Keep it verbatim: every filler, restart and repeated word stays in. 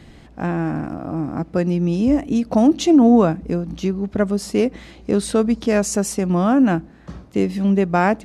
a, a pandemia e continua. Eu digo para você, eu soube que essa semana teve um debate